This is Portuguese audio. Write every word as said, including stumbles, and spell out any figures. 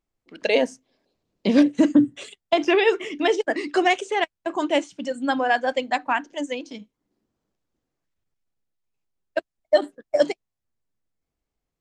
por três. É tipo, imagina, como é que será que acontece, tipo, dia dos namorados, ela tem que dar quatro presentes? Eu, eu, eu tenho...